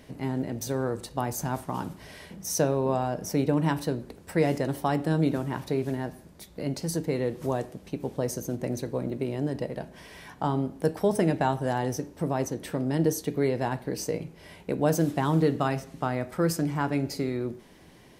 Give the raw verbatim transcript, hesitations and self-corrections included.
and observed by Saffron. So, uh, so you don't have to pre-identify them. You don't have to even have anticipated what the people, places, and things are going to be in the data. Um, the cool thing about that is it provides a tremendous degree of accuracy. It wasn't bounded by, by a person having to